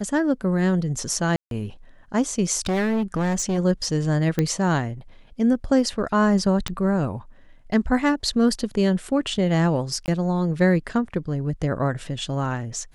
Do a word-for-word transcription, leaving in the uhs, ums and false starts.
As I look around in society, I see starry, glassy ellipses on every side, in the place where eyes ought to grow, and perhaps most of the unfortunate owls get along very comfortably with their artificial eyes.